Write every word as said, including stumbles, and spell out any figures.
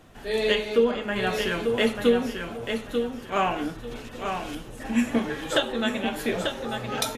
Es tu imaginación, es tu, es tu, um, um, solo tu imaginación, solo tu imaginación.